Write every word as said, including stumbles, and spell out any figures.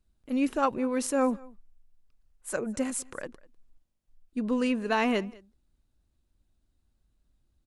And you thought we were so, so desperate. You believed that I had